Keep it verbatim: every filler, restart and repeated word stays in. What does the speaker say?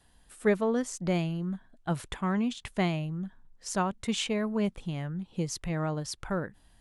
Frivolous dame of tarnished fame sought to share with him his perilous purse.